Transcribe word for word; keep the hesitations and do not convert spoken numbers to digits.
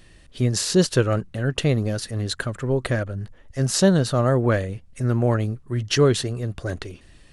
He insisted on entertaining us in his comfortable cabin, and sent us on our way in the morning rejoicing in plenty.